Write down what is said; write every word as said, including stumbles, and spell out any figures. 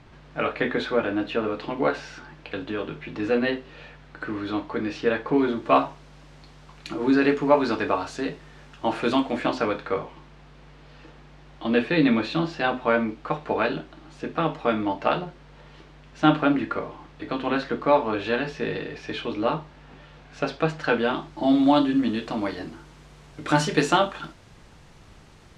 Alors quelle que soit la nature de votre angoisse, qu'elle dure depuis des années, que vous en connaissiez la cause ou pas, vous allez pouvoir vous en débarrasser en faisant confiance à votre corps. En effet, une émotion, c'est un problème corporel, c'est pas un problème mental, c'est un problème du corps. Et quand on laisse le corps gérer ces, ces choses-là, ça se passe très bien en moins d'une minute en moyenne. Le principe est simple,